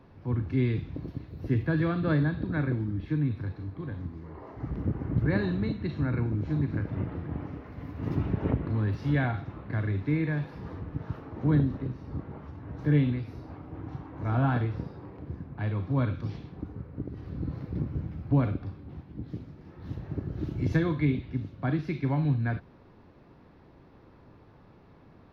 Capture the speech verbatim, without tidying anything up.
porque se está llevando adelante una revolución de infraestructura en Uruguay. Realmente es una revolución de infraestructura. Como decía, carreteras, puentes, trenes, radares, aeropuertos, puertos. Es algo que, que parece que vamos naturalmente.